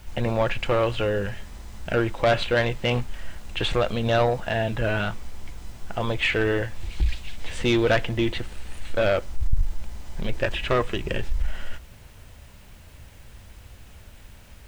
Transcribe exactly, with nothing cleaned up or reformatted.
any more tutorials or a request or anything, just let me know, and uh, I'll make sure to see what I can do to uh, make that tutorial for you guys.